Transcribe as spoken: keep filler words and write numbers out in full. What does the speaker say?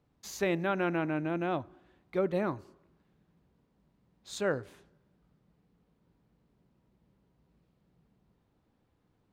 saying, no, no, no, no, no, no. Go down. Serve.